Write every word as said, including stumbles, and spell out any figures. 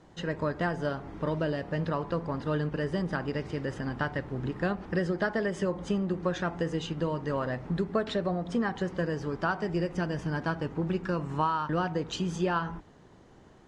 își recoltează probele pentru autocontrol în prezența Direcției de Sănătate Publică. Rezultatele se obțin după șaptezeci și două de ore. După ce vom obține aceste rezultate, Direcția de Sănătate Publică va lua decizia